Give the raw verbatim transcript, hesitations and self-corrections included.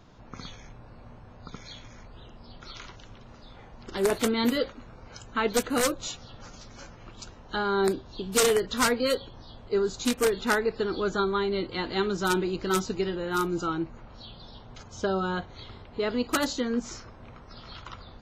I recommend it. Hydra Coach. Um, you can get it at Target. It was cheaper at Target than it was online at, at Amazon, but you can also get it at Amazon. So uh, if you have any questions,